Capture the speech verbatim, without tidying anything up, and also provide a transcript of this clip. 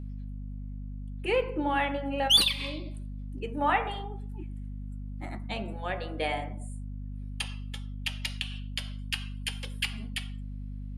Good morning, lovely. Good morning. Good morning, Dance.